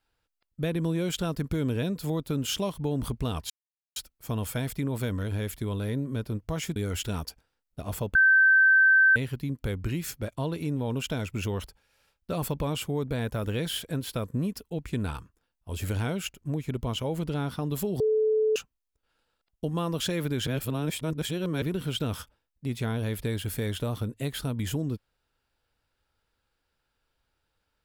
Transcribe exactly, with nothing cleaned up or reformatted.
Bij de Milieustraat in Purmerend wordt een slagboom geplaatst. Vanaf vijftien november heeft u alleen met een pasje Milieustraat de afvalpas negentien per brief bij alle inwoners thuis bezorgd. De afvalpas hoort bij het adres en staat niet op je naam. Als je verhuist, moet je de pas overdragen aan de volgende. Op maandag zeven december is de Vrijwilligersdag. Dit jaar heeft deze feestdag een extra bijzonder